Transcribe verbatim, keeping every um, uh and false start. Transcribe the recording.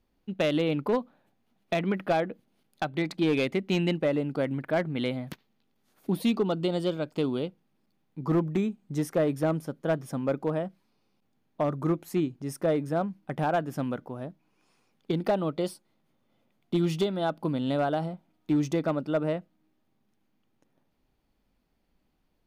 पहले इनको admit card update किए गए थे, तीन दिन पहले इनको एडमिट कार्ड मिले हैं। उसी को मद्देनज़र रखते हुए ग्रुप डी जिसका एग्ज़ाम सत्रह दिसंबर को है और ग्रुप सी जिसका एग्ज़ाम अठारह दिसंबर को है, इनका नोटिस ट्यूसडे में आपको मिलने वाला है। ट्यूसडे का मतलब है